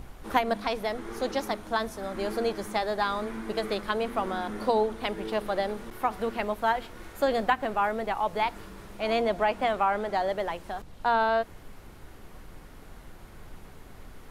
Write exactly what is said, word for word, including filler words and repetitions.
Climatize them, so just like plants, you know, they also need to settle down because they come in from a cold temperature for them. Frogs do camouflage, so in a dark environment they're all black, and then in a brighter environment they're a little bit lighter. Uh,